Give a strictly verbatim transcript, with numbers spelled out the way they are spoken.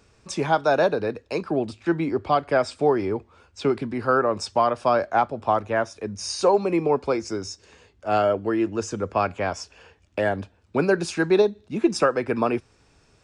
Once you have that edited, Anchor will distribute your podcast for you so it can be heard on Spotify, Apple Podcasts, and so many more places uh, where you listen to podcasts. And when they're distributed, you can start making money.